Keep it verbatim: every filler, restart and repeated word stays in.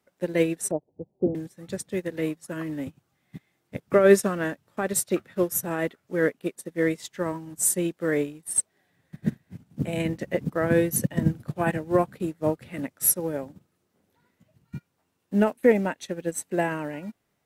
the leaves off the stems and just do the leaves only. It grows on a quite a steep hillside where it gets a very strong sea breeze, and it grows in quite a rocky volcanic soil. Not very much of it is flowering,